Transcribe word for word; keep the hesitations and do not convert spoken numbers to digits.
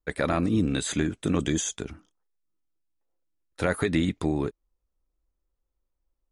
verkar han innesluten och dyster. Tragedi på